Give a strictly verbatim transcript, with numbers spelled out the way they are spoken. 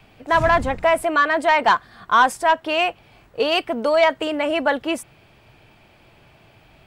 इतना बड़ा झटका ऐसे माना जाएगा। आस्था के एक दो या तीन नहीं बल्कि